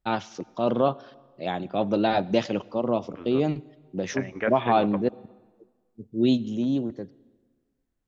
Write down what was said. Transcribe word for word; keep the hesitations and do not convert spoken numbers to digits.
لاعب في القاره، يعني كافضل لاعب داخل القاره بالظبط. افريقيا. بشوف كان انجاز بصراحه حلو ان طبعا. ده تتويج ليه